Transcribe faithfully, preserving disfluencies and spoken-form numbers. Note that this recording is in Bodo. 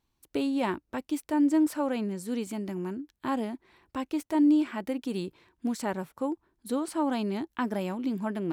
पेइया पाकिस्तानजों सावरायनो जुरिजेनदोंमोन आरो पाकिस्ताननि हादोरगिरि मुशारफखौ ज' सावरायनो आग्रायाव लिंहरदोंमोन।